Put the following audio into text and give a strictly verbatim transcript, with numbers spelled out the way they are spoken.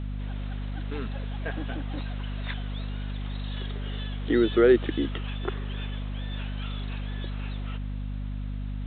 He was ready to eat.